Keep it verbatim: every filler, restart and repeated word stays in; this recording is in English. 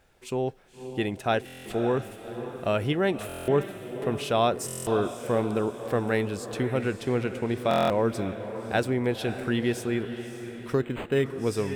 getting tied fourth. Uh, he ranked fourth from shots for, from the from ranges two hundred, two hundred twenty-five yards, and as we mentioned previously, Crooked Stick was a